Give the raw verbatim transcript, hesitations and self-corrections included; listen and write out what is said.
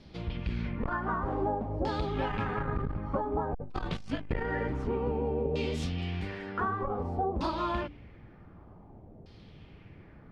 While I look around for more possibilities, I was so hard.